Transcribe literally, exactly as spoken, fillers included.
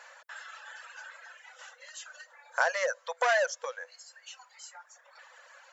але тупая что ли?